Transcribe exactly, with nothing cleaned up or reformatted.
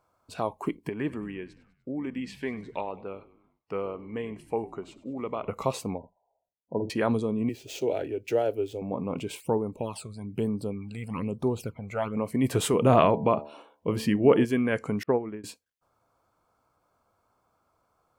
how quick delivery is. All of these things are the the main focus, all about the customer. Obviously, Amazon, you need to sort out your drivers and whatnot, just throwing parcels in bins and leaving it on the doorstep and driving off. You need to sort that out. But obviously, what is in their control is